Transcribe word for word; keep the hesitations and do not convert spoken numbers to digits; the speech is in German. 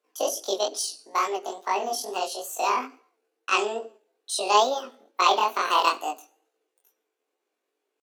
Tischkiewicz war mit dem polnischen Regisseur Andrzej Wajda verheiratet.